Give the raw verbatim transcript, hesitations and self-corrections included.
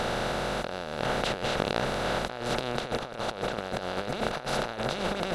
هرچه بهش میگن از اینکه کار خودتون انجام بدید، پس ترجیح میدید